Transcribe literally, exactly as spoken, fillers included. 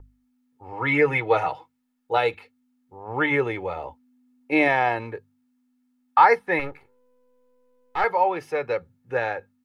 really well, like really well. And I think I've always said that that